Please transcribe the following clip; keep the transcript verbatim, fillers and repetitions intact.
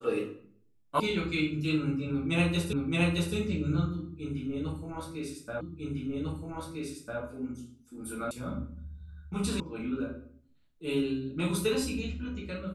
Ok, ok, entiendo, entiendo. Mira, ya estoy, mira, ya estoy entendiendo, tu- entendiendo cómo es que se está, entendiendo cómo es que se está fun- funcionando. Muchas gracias por tu ayuda. El, me gustaría seguir platicando